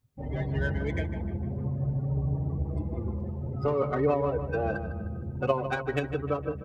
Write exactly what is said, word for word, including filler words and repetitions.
You guys hear every weekend? So are you all uh, at all apprehensive about this?